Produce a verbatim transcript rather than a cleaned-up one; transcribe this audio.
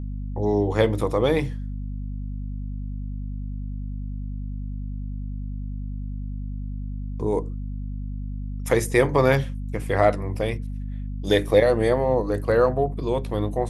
O Hamilton também? O- Faz tempo, né? Que a Ferrari não tem. Leclerc mesmo, Leclerc é um bom piloto, mas não